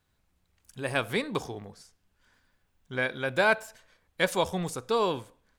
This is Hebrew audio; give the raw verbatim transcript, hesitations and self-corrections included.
להבין בחומוס. לדעת איפה החומוס הטוב,